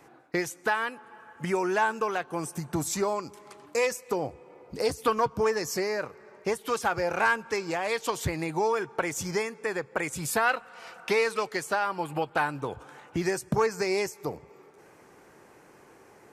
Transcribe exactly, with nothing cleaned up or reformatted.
Están violando la Constitución. Esto, esto no puede ser. Esto es aberrante y a eso se negó el presidente de precisar qué es lo que estábamos votando. Y después de esto,